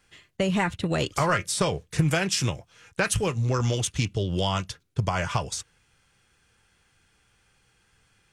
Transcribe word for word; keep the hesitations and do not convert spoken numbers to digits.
they have to wait. All right. So conventional, that's what where most people want to buy a house.